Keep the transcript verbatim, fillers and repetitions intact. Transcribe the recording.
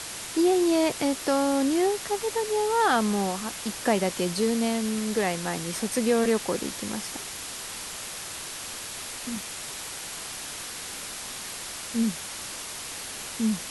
いえいえ、えっと、ニューカレドニアはもうはいっかいだけじゅうねんぐらい前に卒業旅行で行きました。うん。うん。うん